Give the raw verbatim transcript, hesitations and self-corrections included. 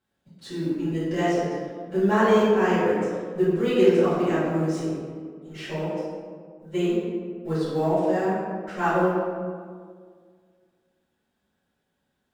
to in the desert, the Malay pirates, the brigands of the Abruzzi. In short, they, with warfare, travel